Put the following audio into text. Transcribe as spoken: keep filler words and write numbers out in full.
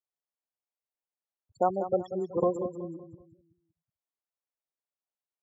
Самые большие угрозы